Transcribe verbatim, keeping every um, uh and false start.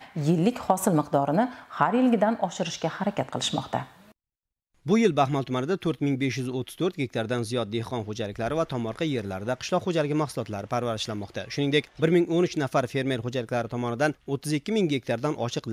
yillik hosil miqdorini har yilgidan oshirishga harakat qilishmoqda. Bu yil Baxmal tumanida to'rt ming besh yuz o'ttiz to'rt gektardan ziyod dehqon xo'jaliklari va tomorqa yerlarida qishloq xo'jaligi mahsulotlari parvarishlanmoqda. Shuningdek, bir ming o'n uch nafar fermer xo'jaliklari tomonidan o'ttiz ikki ming gektardan oshiq